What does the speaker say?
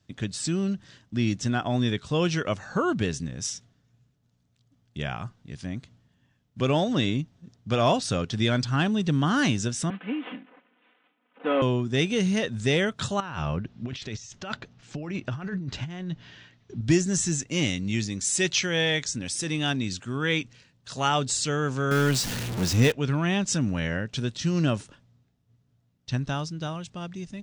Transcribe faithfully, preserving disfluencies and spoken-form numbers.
It could soon lead to not only the closure of her business, yeah, you think, but only, but also to the untimely demise of some patients. So they get hit their cloud, which they stuck forty, one hundred ten businesses in using Citrix, and they're sitting on these great cloud servers, was hit with ransomware to the tune of ten thousand dollars, Bob, do you think?